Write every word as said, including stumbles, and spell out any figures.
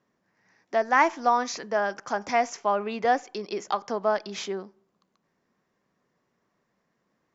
The Life launched the contest for readers in its October issue.